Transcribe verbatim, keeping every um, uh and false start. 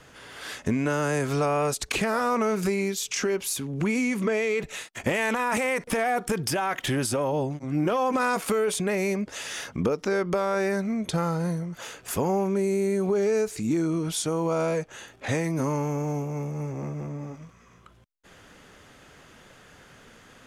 And I've lost count of these trips we've made, and I hate that the doctors all know my first name, but they're buying time for me with you, so I hang on.